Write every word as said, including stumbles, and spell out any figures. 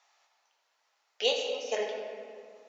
песня сергея